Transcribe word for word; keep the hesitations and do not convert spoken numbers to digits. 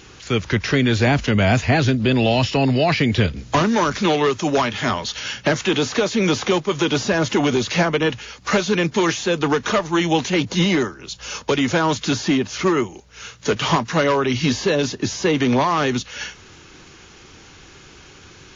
Of Katrina's aftermath hasn't been lost on Washington. I'm Mark Knoller at the White House. After discussing the scope of the disaster with his cabinet, President Bush said the recovery will take years, but he vows to see it through. The top priority, he says, is saving lives